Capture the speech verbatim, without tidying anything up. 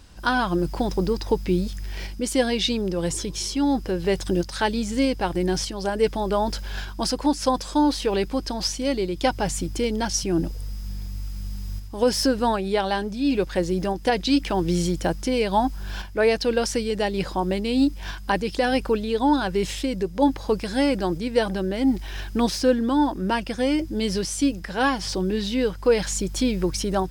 armes contre d'autres pays, mais ces régimes de restriction peuvent être neutralisés par des nations indépendantes en se concentrant sur les potentiels et les capacités nationaux. Recevant hier lundi le président tadjik en visite à Téhéran, l'ayatollah Seyyed Ali Khamenei a déclaré que l'Iran avait fait de bons progrès dans divers domaines, non seulement malgré, mais aussi grâce aux mesures coercitives occidentales.